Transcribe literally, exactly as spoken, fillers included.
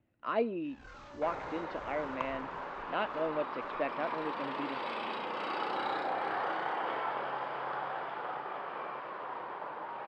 I walked into Iron Man not knowing what to expect, not knowing it was going to be this.